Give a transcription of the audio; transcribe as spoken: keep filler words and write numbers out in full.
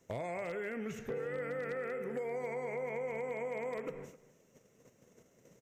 I'm scared, Lord.